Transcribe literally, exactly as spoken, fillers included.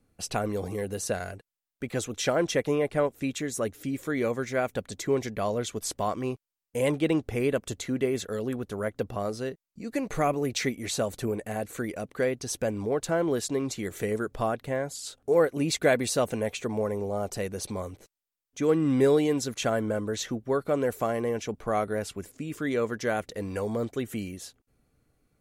Last time you'll hear this ad. Because with Chime checking account features like fee-free overdraft up to two hundred dollars with SpotMe and getting paid up to two days early with direct deposit, you can probably treat yourself to an ad-free upgrade to spend more time listening to your favorite podcasts, or at least grab yourself an extra morning latte this month. Join millions of Chime members who work on their financial progress with fee-free overdraft and no monthly fees.